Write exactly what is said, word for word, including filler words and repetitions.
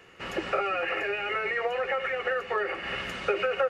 Uh, and I'm going to need one more company up here for the system.